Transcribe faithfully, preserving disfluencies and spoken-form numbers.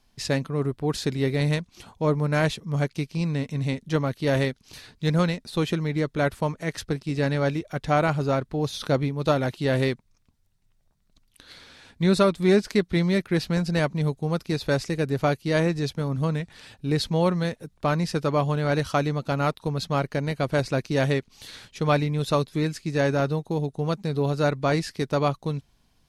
सैकड़ों रिपोर्ट से लिए गए हैं और मोनाश मुहक्किकीन ने इन्हें जमा किया है, जिन्होंने सोशल मीडिया प्लेटफॉर्म एक्स पर की जाने वाली अठारह हज़ार पोस्ट का भी मुताला किया है। न्यू साउथ वेल्स के प्रीमियर क्रिस मिन्स ने अपनी हुकूमत के इस फैसले का दिफा किया है, जिसमें उन्होंने लिसमोर में पानी से तबाह होने वाले खाली मकानात को मस्मार करने का फैसला किया है। शुमाली न्यू साउथ वेल्स की जायदादों को हुकूमत ने दो हज़ार बाईस के तबाह कुन